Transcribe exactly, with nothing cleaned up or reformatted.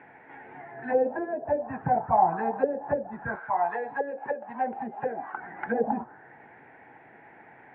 Les deux têtes du serpent, les deux têtes du serpent, les deux têtes du même système. Le système